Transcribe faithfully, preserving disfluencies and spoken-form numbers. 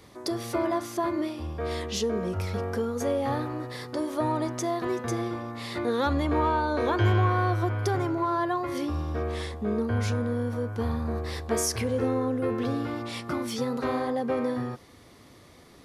De folle affamée, je m'écrie corps et âme devant l'éternité. Ramenez-moi, ramenez-moi, redonnez-moi l'envie. Non, je ne veux pas basculer dans l'oubli quand viendra la bonne heure.